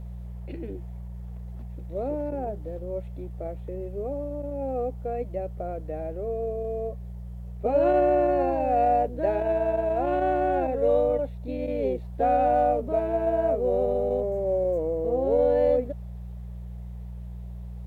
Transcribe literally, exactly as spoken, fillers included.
По дорожке по широкой, да по дорожке, по дорожке столбовой.